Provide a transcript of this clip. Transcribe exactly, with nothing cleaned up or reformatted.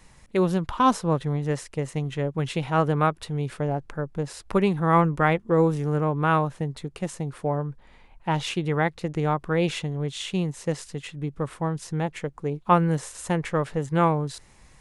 It was impossible to resist kissing Jip when she held him up to me for that purpose, putting her own bright rosy little mouth into kissing form as she directed the operation, which she insisted should be performed symmetrically on the center of his nose.